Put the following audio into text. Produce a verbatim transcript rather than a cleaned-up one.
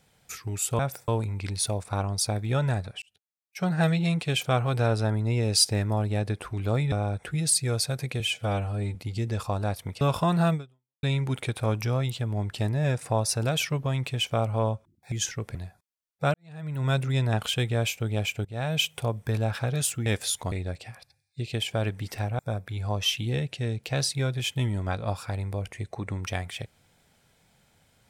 روسا و انگلیس‌ها و فرانسوی‌ها نداشت. چون همه این کشورها در زمینه استعمار ید طولایی و توی سیاست کشورهای دیگه دخالت می‌کرد. رضاخان هم به دنبال این بود که تا جایی که ممکنه فاصلش رو با این کشورها حفظ رو کنه. برای همین اومد روی نقشه گشت و گشت و گشت تا بالاخره سوی حفظ کن پیدا کرد. یک کشور بی‌طرف و بی‌حاشیه که کسی یادش نمی اومد آخرین بار توی کدوم جنگ شد.